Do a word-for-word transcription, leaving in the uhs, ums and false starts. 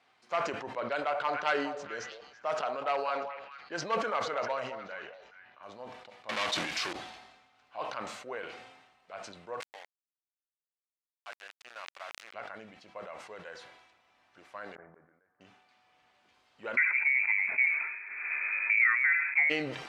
Start a propaganda, counter it, then start another one. There's nothing I've said about him that has not turned out to be true. How can fuel that is brought from Argentina, Brazil, how can it be cheaper than fuel that is refined in Bebileki? You are in